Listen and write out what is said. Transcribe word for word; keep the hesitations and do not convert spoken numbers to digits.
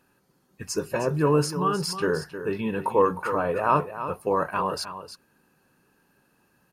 "It's a fabulous monster," the unicorn cried out before Alice.